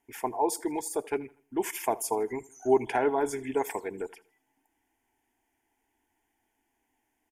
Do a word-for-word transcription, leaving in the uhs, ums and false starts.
und von ausgemusterten Luftfahrzeugen wurden teilweise wiederverwendet.